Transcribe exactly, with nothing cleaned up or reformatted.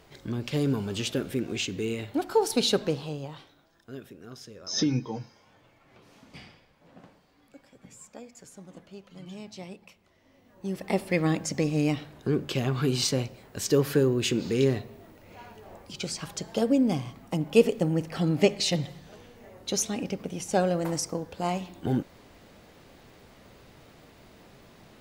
I'm okay, Mum. I just don't think we should be here. Of course we should be here. I don't think they'll see it that way. Cinco. Look at the state of some of the people in here, Jake. You've every right to be here. I don't care what you say. I still feel we shouldn't be here. You just have to go in there and give it them with conviction. Just like you did with your solo in the school play. Mum.